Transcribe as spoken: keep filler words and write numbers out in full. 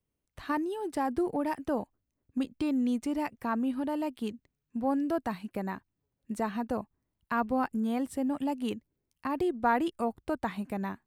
ᱛᱷᱟᱹᱱᱤᱭᱚ ᱡᱟᱹᱫᱩ ᱚᱲᱟᱜ ᱫᱚ ᱢᱤᱫᱴᱟᱝ ᱱᱤᱡᱮᱨᱟᱜ ᱠᱟᱹᱢᱤᱦᱚᱨᱟ ᱞᱟᱹᱜᱤᱫ ᱵᱚᱱᱫᱚ ᱛᱟᱦᱮᱸᱠᱟᱱᱟ, ᱡᱟᱦᱟᱸ ᱫᱚ ᱟᱵᱚᱣᱟᱜ ᱧᱮᱞ ᱥᱮᱱᱚᱜ ᱞᱟᱹᱜᱤᱫ ᱟᱹᱰᱤ ᱵᱟᱹᱲᱤᱡ ᱚᱠᱛᱚ ᱛᱟᱦᱮᱸᱠᱟᱱᱟ ᱾